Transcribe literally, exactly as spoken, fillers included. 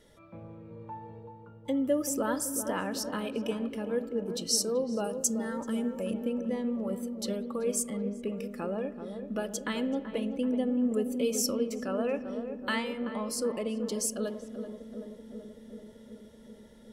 And those last stars I again covered with gesso, but now I am painting them with turquoise and pink color, but I am not painting them with a solid color. I am also adding just a little